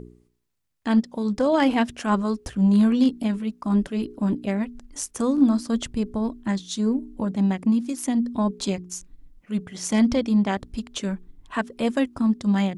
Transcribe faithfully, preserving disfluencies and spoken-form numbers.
And although I have traveled through nearly every country on earth, still no such people as you or the magnificent objects represented in that picture have ever come to my